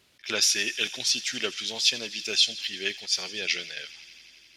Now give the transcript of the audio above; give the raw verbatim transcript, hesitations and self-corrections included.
Classée, elle constitue la plus ancienne habitation privée conservée à Genève.